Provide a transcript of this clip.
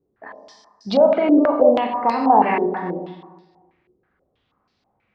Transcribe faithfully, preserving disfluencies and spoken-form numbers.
Yo tengo una cámara aquí.